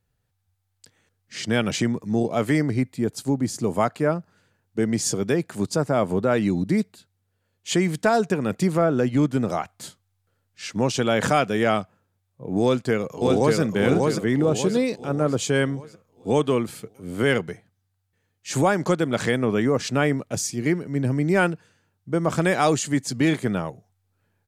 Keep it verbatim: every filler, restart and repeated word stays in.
שני אנשים מורעבים התייצבו בסלובקיה, במשרדי קבוצת העבודה היהודית, שהיוותה אלטרנטיבה ליודנראט. שמו של האחד היה וולטר רוזנברג, ואילו השני ענה לשם רודולף ורבה. שבועיים קודם לכן עוד היו השניים אסירים מן המניין במחנה אושוויץ בירקנאו.